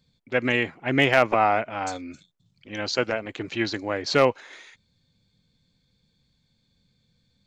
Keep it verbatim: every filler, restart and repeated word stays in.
that may I may have uh, um, you know said that in a confusing way. So